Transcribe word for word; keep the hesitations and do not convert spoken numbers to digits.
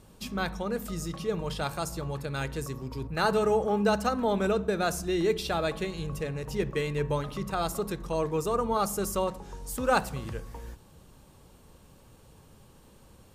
هیچ مکان فیزیکی مشخص یا متمرکزی وجود نداره و عمدتاً معاملات به وسیله یک شبکه اینترنتی بین بانکی توسط کارگزار و مؤسسات صورت میگیره.